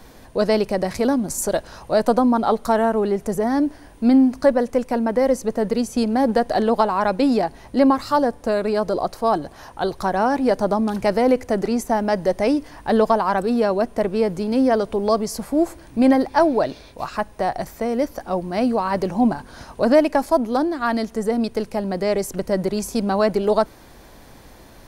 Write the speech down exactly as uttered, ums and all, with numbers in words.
وذلك داخل مصر. ويتضمن القرار الالتزام من قبل تلك المدارس بتدريس مادة اللغة العربية لمرحلة رياض الأطفال. القرار يتضمن كذلك تدريس مادتي اللغة العربية والتربية الدينية لطلاب الصفوف من الأول وحتى الثالث أو ما يعادلهما، وذلك فضلا عن التزام تلك المدارس بتدريس مواد اللغة